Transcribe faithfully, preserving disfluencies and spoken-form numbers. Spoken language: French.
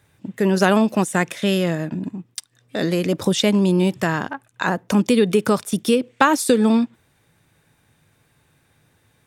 que nous allons consacrer euh, les, les prochaines minutes à, à tenter de décortiquer, pas selon